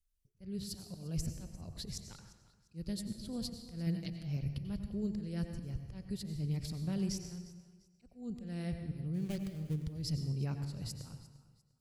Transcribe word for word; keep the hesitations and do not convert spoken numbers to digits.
olleista tapauksista, joten suosittelen, että herkimmät kuuntelijat jättää kyseisen jakson välistä ja kuuntelee mieluummin vaikka jonkun toisen mun jaksoista.